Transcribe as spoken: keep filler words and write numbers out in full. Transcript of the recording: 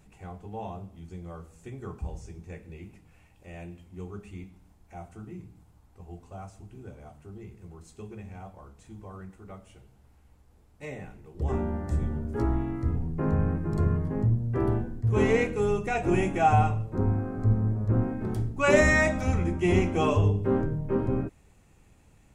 count along using our finger pulsing technique, and you'll repeat after me. The whole class will do that after me, and we're still going to have our two-bar introduction. And one, two, three. Quick-a, quick-a, quick-a-quick-a.